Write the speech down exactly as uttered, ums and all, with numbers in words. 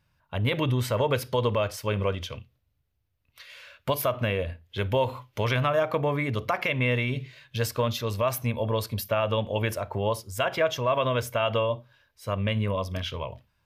a nebudú sa vôbec podobať svojim rodičom. Podstatné je, že Boh požehnal Jakobovi do takej miery, že skončil s vlastným obrovským stádom oviec a kôz, zatiaľ čo Labanové stádo sa menilo a zmenšovalo.